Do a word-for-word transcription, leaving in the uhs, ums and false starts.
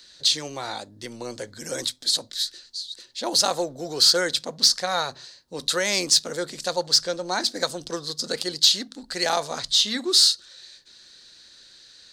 tinha uma demanda grande, o pessoal já usava o Google Search para buscar o Trends, para ver o que estava buscando mais, pegava um produto daquele tipo, criava artigos,